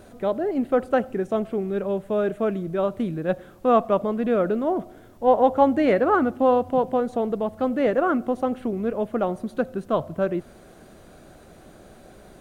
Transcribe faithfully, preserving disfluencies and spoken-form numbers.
hadde innført sterkere sanksjoner overfor for Libya tidligere, og jeg håper at man vil gjøre det nå. Og, og kan dere være med på, på, på en sånn debatt? Kan dere være med på sanksjoner overfor land som støtter statlig terrorisme?